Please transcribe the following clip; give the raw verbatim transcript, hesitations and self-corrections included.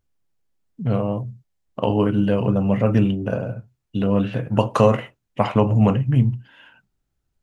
اه. او ال- ولما الراجل اللي هو البكار راح لهم هم نايمين،